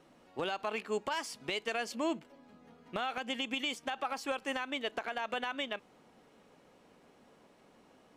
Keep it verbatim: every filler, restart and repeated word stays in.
Wala pa rin kupas. Veterans move. Mga kadilibilis, napakaswerte namin at nakalaban namin.